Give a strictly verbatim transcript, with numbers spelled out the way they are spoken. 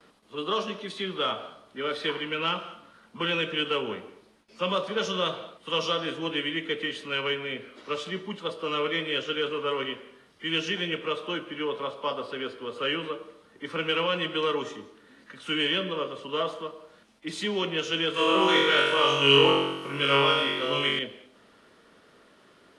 Железнодорожники всегда и во все времена были на передовой. Самоотверженно сражались в годы Великой Отечественной войны, прошли путь восстановления железной дороги, пережили непростой период распада Советского Союза и формирования Беларуси как суверенного государства. И сегодня железная дорога играет важную роль в формировании экономики